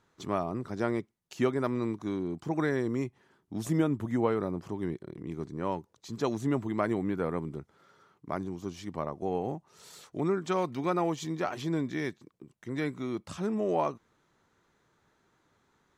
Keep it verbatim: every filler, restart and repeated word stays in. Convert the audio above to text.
하지만 가장 기억에 남는 그 프로그램이 웃으면 복이 와요라는 프로그램이거든요. 진짜 웃으면 복이 많이 옵니다, 여러분들. 많이 좀 웃어주시기 바라고. 오늘 저 누가 나오시는지 아시는지 굉장히 그 탈모와